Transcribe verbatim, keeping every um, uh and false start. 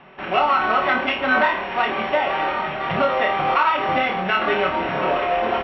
Well, look, I'm taking her back, like you said. Listen, I said nothing of the sort.